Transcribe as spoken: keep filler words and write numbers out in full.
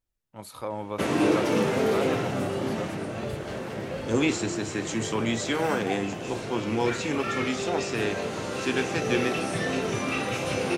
On sera, on va se faire la semaine. Ça, Et oui, c'est c'est- c'est une solution et je propose moi aussi une autre solution, c'est c'est le fait de mettre